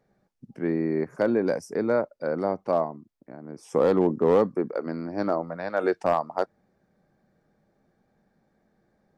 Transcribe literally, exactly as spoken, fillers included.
بيخلي الأسئلة آه، لها طعم، يعني السؤال والجواب بيبقى من هنا أو من هنا ليه طعم.